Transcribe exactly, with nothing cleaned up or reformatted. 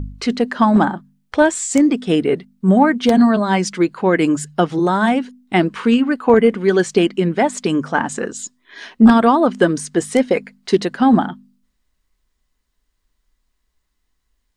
to Tacoma, plus syndicated, more generalized recordings of live and pre-recorded real estate investing classes, not all of them specific to Tacoma.